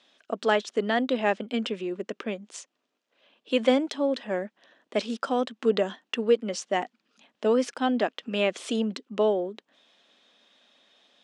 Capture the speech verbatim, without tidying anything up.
obliged the nun to have an interview with the prince. He then told her that he called Buddha to witness that, though his conduct may have seemed bold,